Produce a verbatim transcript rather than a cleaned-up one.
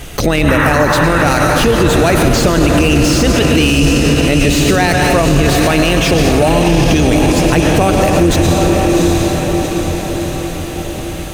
claimed that Alex Murdaugh killed his wife and son to gain sympathy and distract from his financial wrongdoings. I thought that was